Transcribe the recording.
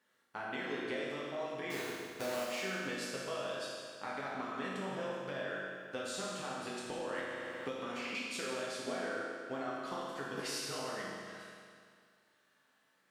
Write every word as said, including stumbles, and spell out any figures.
I nearly gave up on beer, but I've sure missed the buzz. I got my mental health better, though sometimes it's boring, but my sheets are less wetter when I'm comfortably snoring.